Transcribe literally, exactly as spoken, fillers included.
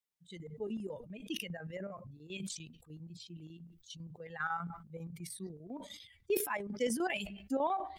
Poi io, metti che davvero dieci, quindici lì, cinque là, venti su, ti fai un tesoretto